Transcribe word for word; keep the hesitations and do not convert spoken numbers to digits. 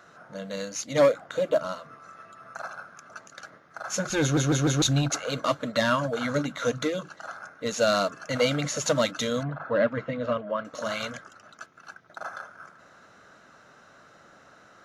And is, you know, it could, um, since there's was, was, was, was need to aim up and down, what you really could do is uh, an aiming system like Doom, where everything is on one plane.